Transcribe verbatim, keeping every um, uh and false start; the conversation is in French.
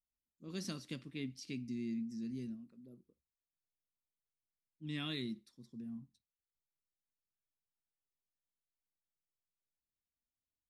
En vrai, c'est un truc apocalyptique avec des, avec des aliens, hein, comme d'hab, quoi. Mais ah, il est trop trop bien.